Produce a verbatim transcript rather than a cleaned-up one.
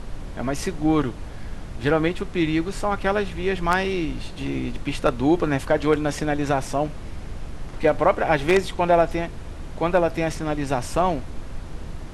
é mais seguro. Geralmente o perigo são aquelas vias mais de, de pista dupla, né? Ficar de olho na sinalização, porque a própria, às vezes quando ela tem, quando ela tem a sinalização,